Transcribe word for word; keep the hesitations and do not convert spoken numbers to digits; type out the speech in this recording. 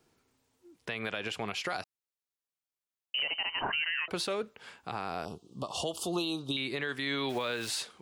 thing that I just want to stress. Episode, uh, but hopefully the interview was